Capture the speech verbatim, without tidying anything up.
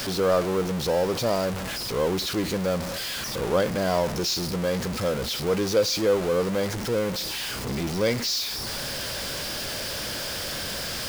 use their algorithms all the time. They're always tweaking them. So right now, this is the main components. What is S E O? What are the main components? We need links.